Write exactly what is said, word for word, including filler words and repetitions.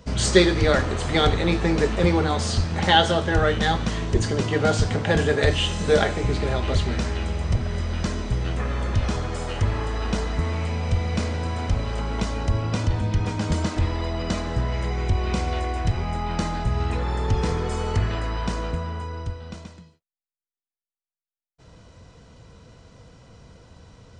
state of the art. It's beyond anything that anyone else has out there right now. It's going to give us a competitive edge that I think is going to help us win.